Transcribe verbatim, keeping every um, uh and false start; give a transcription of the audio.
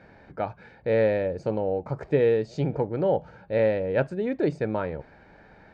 か、えー、その確定申告の、えー、やつで言うとせんまんえんを